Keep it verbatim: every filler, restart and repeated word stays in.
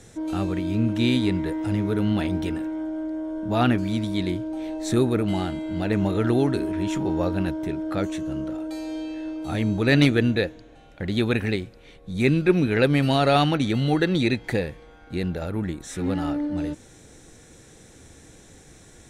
அவர் எங்கே என்று அனைவரும் மயங்கினர். வான வீதியிலே சிவபெருமான் மலைமகளோடு ரிஷப வாகனத்தில் காட்சி தந்தார். ஐம்புலனை வென்ற அடியவர்களே, என்றும் இளமை மாறாமல் எம்முடன் இருக்க என்று அருளி சிவனார் மலை